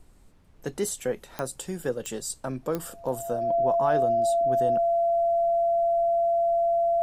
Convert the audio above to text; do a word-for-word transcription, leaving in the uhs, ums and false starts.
The district has two villages and both of them were islands within